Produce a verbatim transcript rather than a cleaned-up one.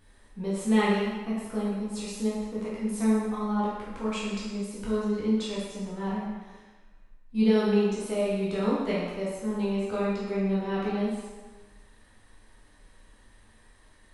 "Miss Maggie!" exclaimed Mister Smith, with a concern all out of proportion to his supposed interest in the matter, "you don't mean to say you don't think this money is going to bring them happiness?"